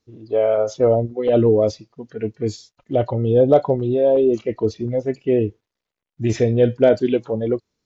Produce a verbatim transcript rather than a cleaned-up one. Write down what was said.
y ya se van muy a lo básico, pero pues la comida es la comida y el que cocina es el que diseña el plato y le pone lo que